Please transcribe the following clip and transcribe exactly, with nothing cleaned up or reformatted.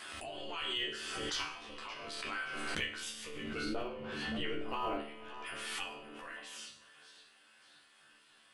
All my years of childhood I was glad fixed, for it was low, even I have found